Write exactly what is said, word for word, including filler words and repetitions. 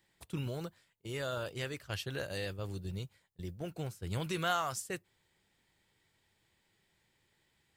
pour tout le monde. Et, euh, et avec Rachel, elle va vous donner les bons conseils. On démarre cette